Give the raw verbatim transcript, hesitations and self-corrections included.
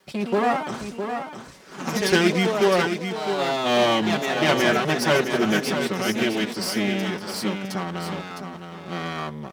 ten eighty-four. Um, yeah, man, I'm excited for the next episode. I can't wait to see Ahsoka Tano. Um,